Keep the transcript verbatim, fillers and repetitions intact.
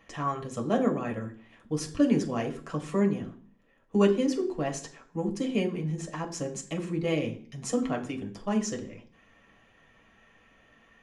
talent as a letter writer, was Pliny's wife, Calphurnia, who at his request wrote to him in his absence every day, and sometimes even twice a day.